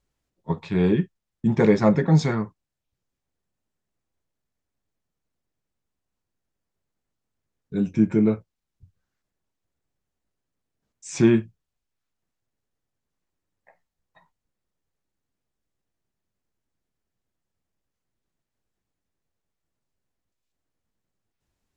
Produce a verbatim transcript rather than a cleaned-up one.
Ok, interesante consejo. El título. Sí,